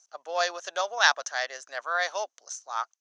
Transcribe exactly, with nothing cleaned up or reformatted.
A boy with a noble appetite is never a hopeless lock.